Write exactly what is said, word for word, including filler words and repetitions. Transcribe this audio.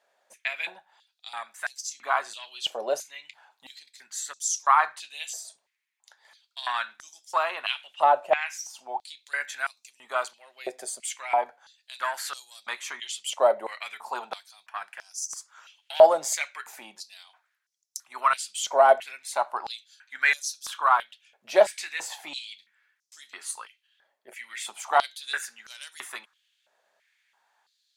Evan. Um, thanks to you guys, as always, for listening. You can, can subscribe to this on Google Play and Apple Podcasts. We'll keep branching out and giving you guys more ways to subscribe. And also uh, make sure you're subscribed to our other Cleveland dot com podcasts, all in separate feeds now. You want to subscribe to them separately. You may have subscribed just to this feed previously. If you were subscribed to this and you got everything,